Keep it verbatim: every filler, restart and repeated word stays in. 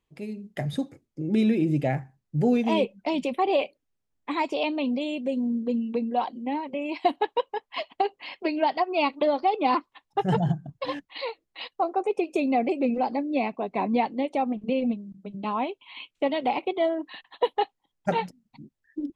cái cảm xúc bi lụy gì cả. Vui Ê, thì ê chị phát hiện hai chị em mình đi bình bình bình luận đó, đi bình luận âm nhạc được ấy nhỉ? Không có cái chương trình nào đi bình luận âm nhạc và cảm nhận để cho mình đi mình mình nói cho nó đã cái đư. thật